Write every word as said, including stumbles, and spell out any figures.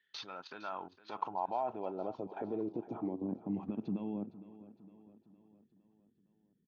تسأل أسئلة أو تذاكروا مع بعض، ولا مثلا تحب إن أنت تفتح محاضرات محاضرات تدور؟